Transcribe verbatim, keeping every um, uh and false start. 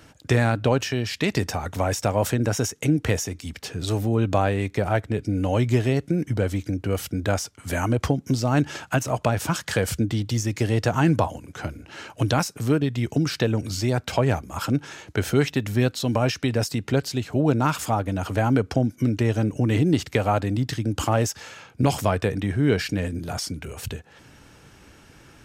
Der Deutsche Städtetag weist darauf hin, dass es Engpässe gibt, sowohl bei geeigneten Neugeräten, überwiegend dürften das Wärmepumpen sein, als auch bei Fachkräften, die diese Geräte einbauen können. Und das würde die Umstellung sehr teuer machen. Befürchtet wird zum Beispiel, dass die plötzlich hohe Nachfrage nach Wärmepumpen, deren ohnehin nicht gerade niedrigen Preis, noch weiter in die Höhe schnellen lassen dürfte.